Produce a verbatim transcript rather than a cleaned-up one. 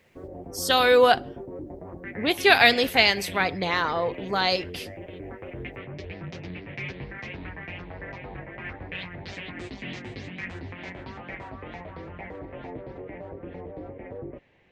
So, with your OnlyFans right now, like...